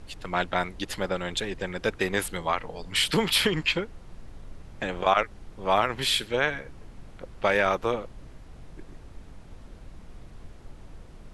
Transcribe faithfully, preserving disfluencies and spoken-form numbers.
İhtimal ben gitmeden önce Edirne'de deniz mi var olmuştum çünkü. Yani var varmış ve bayağı da